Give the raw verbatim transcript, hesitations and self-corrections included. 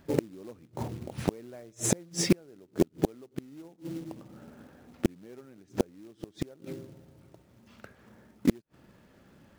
ideológico, fue la esencia de lo que el pueblo pidió, primero en el estallido social y